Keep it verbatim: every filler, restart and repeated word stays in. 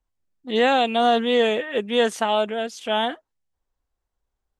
Yeah, no, it'd be a, it'd be a solid restaurant.